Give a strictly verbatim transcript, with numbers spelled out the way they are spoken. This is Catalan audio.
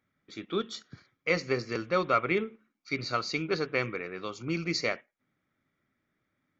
Les sol·licituds és des del deu d'abril fins al cinc de setembre de dos mil disset.